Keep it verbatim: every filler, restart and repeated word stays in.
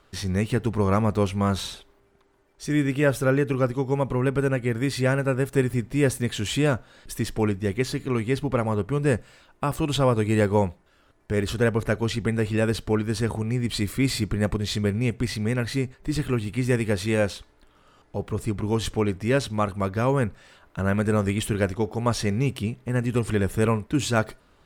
Στη συνέχεια του προγράμματός μας. Στη Δυτική Αυστραλία, το Εργατικό Κόμμα προβλέπεται να κερδίσει άνετα δεύτερη θητεία στην εξουσία στις πολιτιακές εκλογές που πραγματοποιούνται αυτό το Σαββατοκύριακο. Περισσότεροι από επτακόσιες πενήντα χιλιάδες πολίτες έχουν ήδη ψηφίσει πριν από την σημερινή επίσημη έναρξη της εκλογικής διαδικασίας. Ο Πρωθυπουργός της Πολιτείας, Μαρκ Μαγκάουεν, αναμένεται να οδηγήσει το Εργατικό Κόμμα σε νίκη εναντί των φιλελευθέρων του Ζακ